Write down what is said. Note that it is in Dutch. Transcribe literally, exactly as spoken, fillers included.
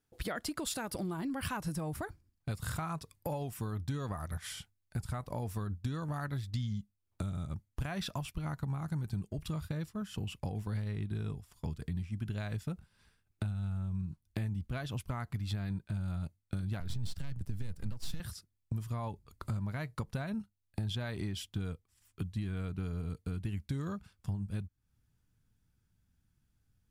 Je artikel staat online. Waar gaat het over? Het gaat over deurwaarders. Het gaat over deurwaarders die uh, prijsafspraken maken met hun opdrachtgevers. Zoals overheden of grote energiebedrijven. Um, en die prijsafspraken die zijn, uh, uh, ja, die zijn in strijd met de wet. En dat zegt mevrouw uh, Marijke Kaptein. En zij is de, de, de uh, directeur van het